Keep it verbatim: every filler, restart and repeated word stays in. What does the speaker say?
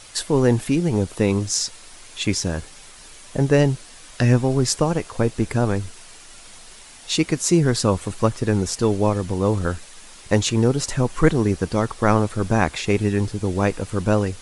peaceful and feeling of things," she said. "And then, I have always thought it quite becoming." She could see herself reflected in the still water below her, and she noticed how prettily the dark brown of her back shaded into the white of her belly.